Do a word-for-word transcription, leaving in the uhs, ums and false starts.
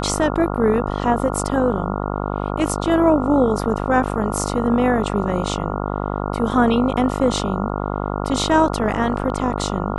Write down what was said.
Each separate group has its totem, its general rules with reference to the marriage relation, to hunting and fishing, to shelter and protection,